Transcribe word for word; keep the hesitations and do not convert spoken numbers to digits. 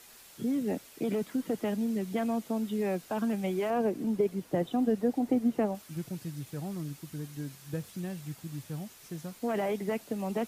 Et le tout se termine bien entendu par le meilleur, une dégustation de deux comtés différents. Deux comtés différents, donc du coup peut-être de, d'affinage du coup différent, c'est ça ? Voilà, exactement,